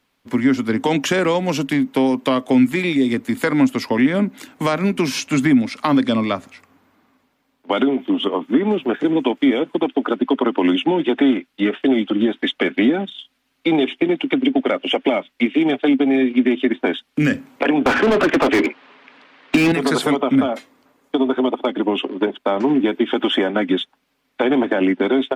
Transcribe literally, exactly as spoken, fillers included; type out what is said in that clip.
Υπουργείο Εσωτερικών. Ξέρω όμως ότι το, τα κονδύλια για τη θέρμανση των σχολείων βαρύνουν τους, τους Δήμους, αν δεν κάνω λάθος. Βαρύνουν τους Δήμους με χρήματα τα οποία έρχονται από τον κρατικό προϋπολογισμό, γιατί η ευθύνη λειτουργίας της παιδείας είναι ευθύνη του κεντρικού κράτους. Απλά οι Δήμοι, αν θέλετε, είναι οι διαχειριστές. Ναι. Παίρνουν τα χρήματα και τα δίνουν. Είναι εξασφαλ... Και όταν τα χρήματα αυτά ακριβώς δεν φτάνουν, γιατί φέτος οι ανάγκες θα είναι μεγαλύτερες.